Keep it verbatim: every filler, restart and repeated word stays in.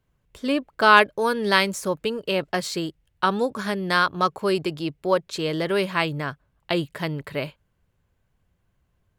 Flipkart online shopping app ꯑꯁꯤ ꯑꯃꯨꯛ ꯍꯟꯅ ꯃꯈꯣꯏꯗꯒꯤ ꯄꯣꯠ ꯆꯦꯜꯂꯔꯣꯏ ꯍꯥꯏꯅ ꯑꯩ ꯈꯟꯈ꯭ꯔꯦ꯫